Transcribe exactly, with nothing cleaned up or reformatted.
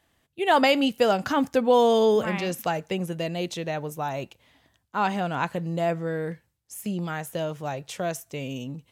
you know, made me feel uncomfortable right. and just like things of that nature that was like, oh, hell no, I could never see myself like trusting